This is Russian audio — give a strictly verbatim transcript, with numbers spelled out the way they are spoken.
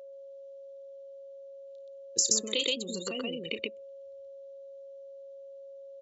Смотреть музыкальный клип.